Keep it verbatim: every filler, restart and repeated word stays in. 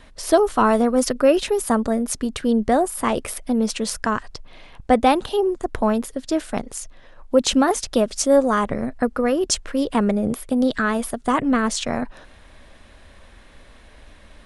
So far, there was a great resemblance between Bill Sikes and Mister Scott, but then came the points of difference, which must give to the latter a great preeminence in the eyes of that master